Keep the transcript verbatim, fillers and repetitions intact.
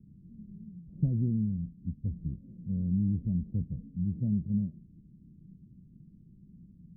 スタジオにも行ったし、えー、ミュージシャンの人と実際にこの